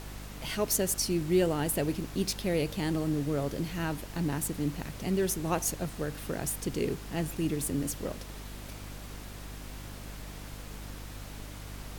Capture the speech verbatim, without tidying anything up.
helps us to realize that we can each carry a candle in the world and have a massive impact. And there's lots of work for us to do as leaders in this world.